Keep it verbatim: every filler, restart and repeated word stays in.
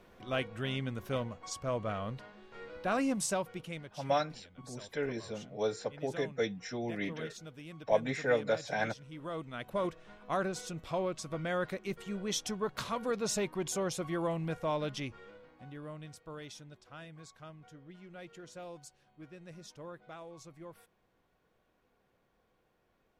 Like Dream in the film Spellbound, Dali himself became a Haman's boosterism was supported by Joe Reader, of publisher of the San. He wrote, and I quote, "Artists and poets of America, if you wish to recover the sacred source of your own mythology and your own inspiration, the time has come to reunite yourselves within the historic bowels of your..."